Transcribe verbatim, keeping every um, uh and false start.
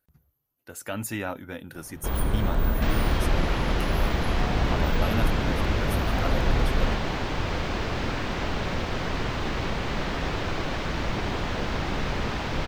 Das ganze Jahr über interessiert sich niemand dafür. Aber an Weihnachten möchten plötzlich alle loswerden.